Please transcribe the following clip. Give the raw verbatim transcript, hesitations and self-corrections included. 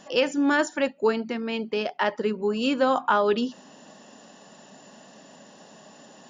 es más frecuentemente atribuido a orígenes